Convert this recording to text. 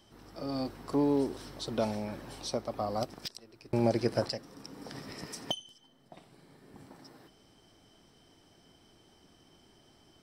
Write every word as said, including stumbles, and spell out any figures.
uh, kru sedang setup alat, jadi kita, mari kita cek.